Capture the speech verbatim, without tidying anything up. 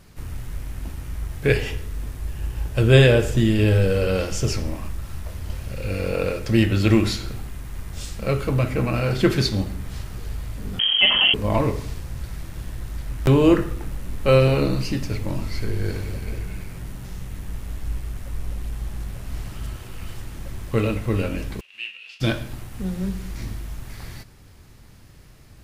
هذايا سي اسمه طبيب الزروس كما كما شوف اسمه معروف دور نسيت اسمه فلان فلان طبيب أسنان